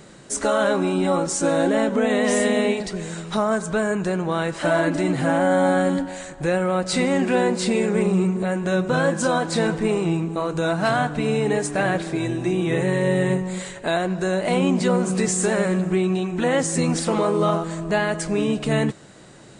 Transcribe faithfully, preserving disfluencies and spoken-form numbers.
Sky we all celebrate, husband and wife hand in hand. There are children cheering and the birds are chirping, all the happiness that fill the air. And the angels descend, bringing blessings from Allah that we can